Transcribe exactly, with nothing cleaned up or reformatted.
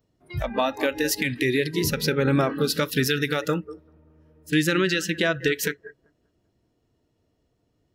अब बात करते हैं इसके इंटीरियर की। सबसे पहले मैं आपको इसका फ्रीजर दिखाता हूँ। फ्रीजर में जैसे कि आप देख सकते हैं